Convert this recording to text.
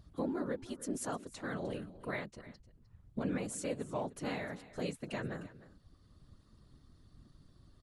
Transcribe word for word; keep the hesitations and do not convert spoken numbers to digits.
Homer repeats himself eternally, granted. One may say that Voltaire plays the gamin.